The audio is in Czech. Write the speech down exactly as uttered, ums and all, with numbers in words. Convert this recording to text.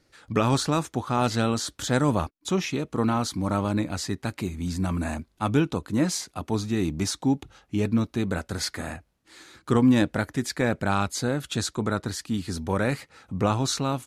Blahoslav pocházel z Přerova, což je pro nás Moravany asi taky významné, a byl to kněz a později biskup Jednoty bratrské. Kromě praktické práce v českobratrských sborech Blahoslav